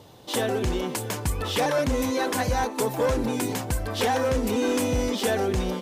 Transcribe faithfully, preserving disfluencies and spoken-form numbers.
Sharoni, Sharoni, yaka yako phoni. Sharoni, Sharoni.